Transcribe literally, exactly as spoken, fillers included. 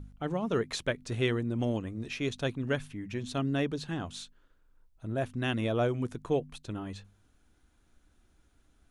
I rather expect to hear in the morning that she has taken refuge in some neighbour's house, and left Nanny alone with the corpse tonight.